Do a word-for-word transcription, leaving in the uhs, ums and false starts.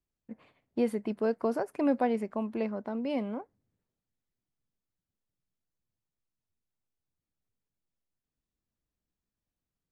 y ese tipo de cosas que me parece complejo también, ¿no?